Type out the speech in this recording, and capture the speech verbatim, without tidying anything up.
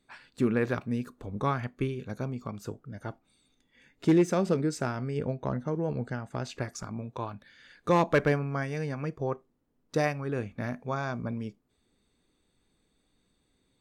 อยู่ในระดับนี้ผมก็แฮปปี้แล้วก็มีความสุขนะครับ Key Result สองจุดสาม มีองค์กรเข้าร่วมองค์การ Fast Track สามองค์กรก็ไปไปมาๆยังไม่โพสต์แจ้งไว้เลยนะว่ามันมี